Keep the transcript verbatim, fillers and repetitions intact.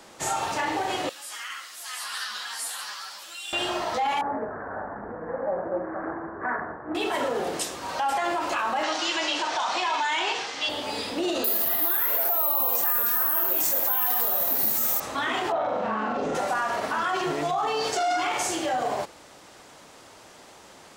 ฉันพูดได้ภาษาแล้วอ่ะนี่มาดูเราตั้งคำถามไว้เมื่อกี้มันมีคำตอบให้เราไหมมีมีMichael ถาม มิสเตอร์ Father Michael ถาม มิสเตอร์ Father Are you going to Mexico